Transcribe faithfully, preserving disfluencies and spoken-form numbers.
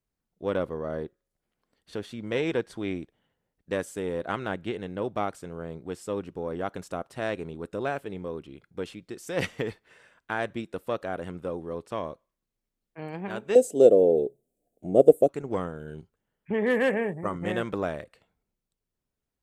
whatever, right? So she made a tweet that said, I'm not getting in no boxing ring with Soulja Boy. Y'all can stop tagging me, with the laughing emoji. But she did said, I'd beat the fuck out of him, though, real talk. Mm-hmm. Now, this little motherfucking worm from Men in Black